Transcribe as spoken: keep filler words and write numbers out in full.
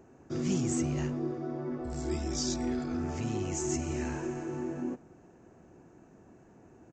Vizia. Vizia. Vizia.